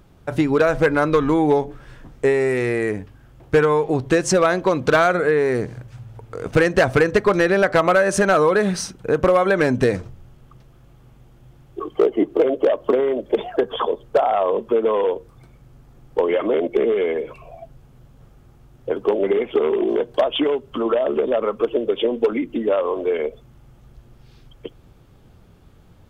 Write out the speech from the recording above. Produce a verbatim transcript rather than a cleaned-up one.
La figura de Fernando Lugo, eh, pero usted se va a encontrar eh, frente a frente con él en la Cámara de Senadores, eh, probablemente. No sé si frente a frente, de costado, pero obviamente el Congreso es un espacio plural de la representación política donde